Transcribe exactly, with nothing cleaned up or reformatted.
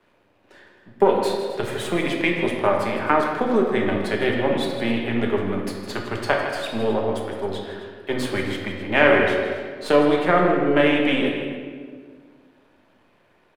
But the Swedish People's Party has publicly noted it wants to be in the government to protect smaller hospitals in Swedish-speaking areas. So we can maybe